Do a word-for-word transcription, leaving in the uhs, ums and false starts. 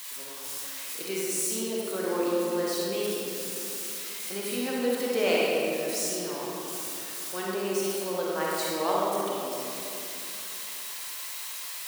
It is the scene of good or evil as you make it. And if you have lived a day, you have seen all. One day is equal in light to all the